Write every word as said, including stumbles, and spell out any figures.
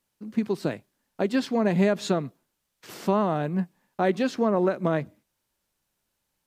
people say, I just want to have some fun. I just want to let my